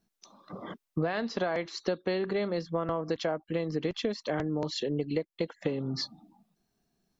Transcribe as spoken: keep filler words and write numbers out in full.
Vance writes, "The Pilgrim is one of Chaplin's richest and most enigmatic films".